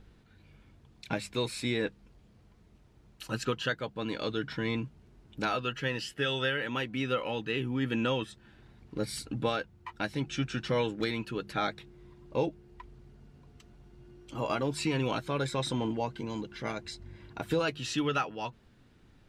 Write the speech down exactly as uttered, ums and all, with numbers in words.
I still see it. Let's go check up on the other train. That other train is still there. It might be there all day. Who even knows? Let's. But I think Choo Choo Charles waiting to attack. Oh. Oh, I don't see anyone. I thought I saw someone walking on the tracks. I feel like you see where that walk.